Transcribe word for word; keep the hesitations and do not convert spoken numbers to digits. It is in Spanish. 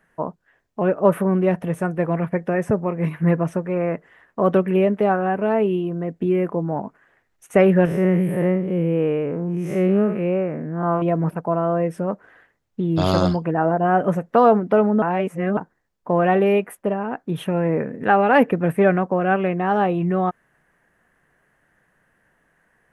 Hoy, hoy fue un día estresante con respecto a eso porque me pasó que otro cliente agarra y me pide como seis versiones de un diseño que no habíamos acordado de eso. Y yo Ah, como que la verdad, o sea, todo, todo el mundo, ay, se va, cobrarle extra. Y yo, eh, la verdad es que prefiero no cobrarle nada y no